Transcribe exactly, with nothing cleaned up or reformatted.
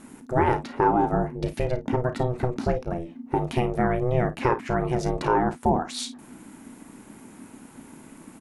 Grant, however, defeated Pemberton completely and came very near capturing his entire force.